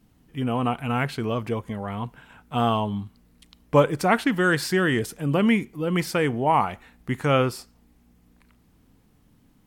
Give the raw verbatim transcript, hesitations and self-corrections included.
you know, and I and I actually love joking around. Um, but it's actually very serious. And let me let me say why. Because